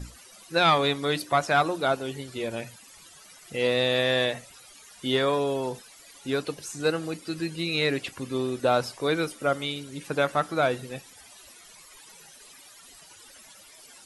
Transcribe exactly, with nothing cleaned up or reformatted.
Não, o meu espaço é alugado hoje em dia, né? É... E eu... E eu tô precisando muito do dinheiro, tipo, do, das coisas pra mim ir fazer a faculdade, né?